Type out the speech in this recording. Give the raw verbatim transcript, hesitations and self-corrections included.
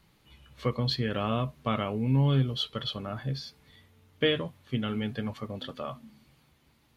Fue considerada para uno de los personajes, pero finalmente no fue contratada.